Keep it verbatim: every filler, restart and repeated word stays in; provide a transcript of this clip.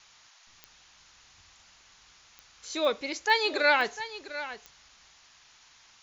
все перестань играть